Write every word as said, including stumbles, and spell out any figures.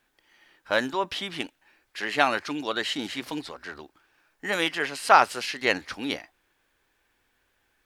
很多批评指向了中国的信息封锁制度，认为这是 SARS 事件的重演。